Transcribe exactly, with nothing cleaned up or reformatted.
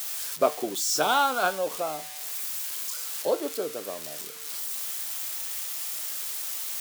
בכורסה הנוחה. עוד יותר דבר מעניין.